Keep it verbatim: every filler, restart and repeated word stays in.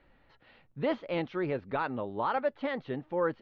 This entry has gotten a lot of attention for its